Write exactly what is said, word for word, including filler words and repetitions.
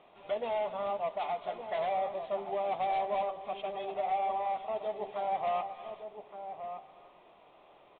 بناها رفع سمكها فسواها وأغطش ليلها وأخرج ضحاها